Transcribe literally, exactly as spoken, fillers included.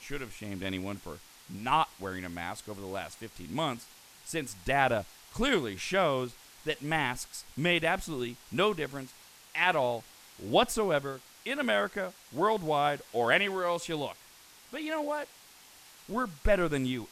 should have shamed anyone for not wearing a mask over the last fifteen months, since data clearly shows that masks made absolutely no difference at all whatsoever in America, worldwide, or anywhere else you look. But you know what? We're better than you